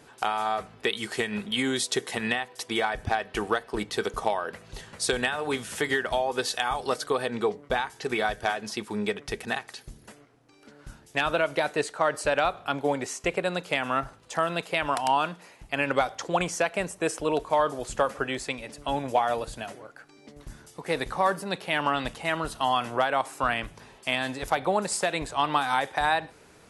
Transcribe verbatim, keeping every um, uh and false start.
uh, that you can use to connect the iPad directly to the card. So now that we've figured all this out, let's go ahead and go back to the iPad and see if we can get it to connect. Now that I've got this card set up, I'm going to stick it in the camera, turn the camera on, and in about twenty seconds, this little card will start producing its own wireless network. Okay, the card's in the camera and the camera's on right off frame. And if I go into settings on my iPad,